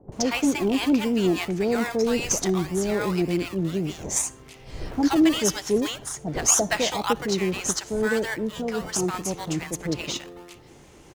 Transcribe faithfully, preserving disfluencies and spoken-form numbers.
enticing and convenient for your employees to earn zero-emitting E Vs. Companies with fleets have special opportunities to further eco-responsible transportation.